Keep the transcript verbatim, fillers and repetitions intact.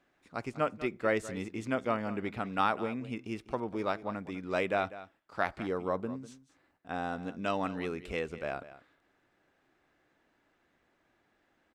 Like, he's not Dick Grayson. He's, he's not going on to become Nightwing. He, he's probably like one of the later, crappier Robins um, that no one really cares about.